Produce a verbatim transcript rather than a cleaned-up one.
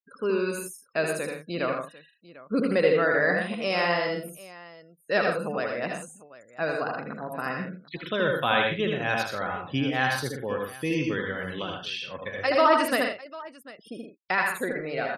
clues as to, you know, who committed murder. And that was hilarious. I was laughing the whole time. To clarify, he didn't ask her out. He asked her for a favor during lunch. Okay. I, well, I just meant, he asked her to meet up